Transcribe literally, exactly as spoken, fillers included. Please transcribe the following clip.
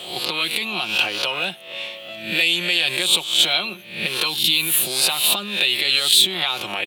道嘅經文提到呢，利未人嘅族長嚟到見負責分地嘅約書亞同埋